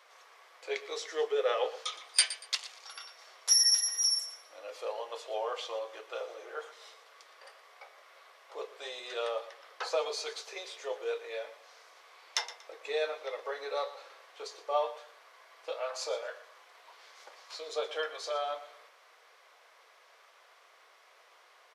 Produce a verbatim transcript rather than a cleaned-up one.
Take this drill bit out. And it fell on the floor, so I'll get that later. Put the uh, seven sixteenths drill bit in. Again, I'm going to bring it up just about to on center. As soon as I turn this on,